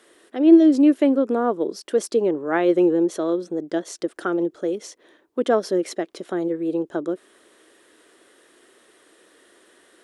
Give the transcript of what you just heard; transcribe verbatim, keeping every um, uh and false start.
I mean those newfangled novels, twisting and writhing themselves in the dust of commonplace, which also expect to find a reading public.